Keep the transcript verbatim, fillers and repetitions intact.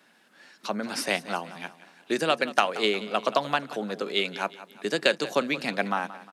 เขาไม่มาแซงเรานะครับหรือถ้าเราเป็นเต่าเองเราก็ต้องมั่นคงในตัวเองครับหรือถ้าเกิดทุกคนวิ่งแข่งกันมา